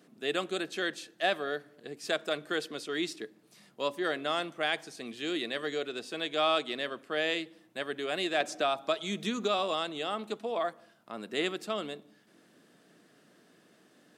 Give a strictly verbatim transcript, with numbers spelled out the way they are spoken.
They don't go to church ever except on Christmas or Easter. Well, if you're a non-practicing Jew, you never go to the synagogue, you never pray, never do any of that stuff, but you do go on Yom Kippur, on the Day of Atonement.